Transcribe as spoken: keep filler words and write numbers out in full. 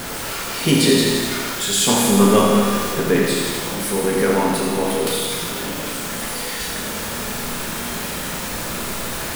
heated to soften them up a bit before they go onto the bottles.